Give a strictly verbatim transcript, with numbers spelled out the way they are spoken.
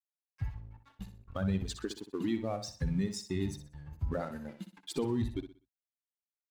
My name is Christopher Rivas, and this is Rounding Up Stories with